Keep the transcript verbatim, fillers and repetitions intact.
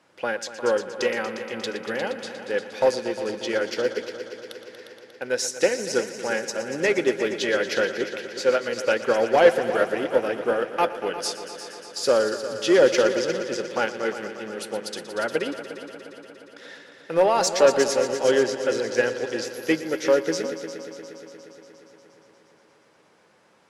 Plants grow down into the ground. They're positively geotropic. And the stems of plants are negatively geotropic, so that means they grow away from gravity or they grow upwards. So geotropism is a plant movement in response to gravity. And the last tropism I'll use as an example is thigmotropism.